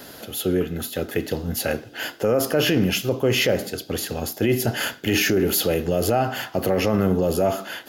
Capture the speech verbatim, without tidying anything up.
— с уверенностью ответил инсайдер. «Тогда скажи мне, что такое счастье?» — спросила австрийца, прищурив свои глаза, отраженные в глазах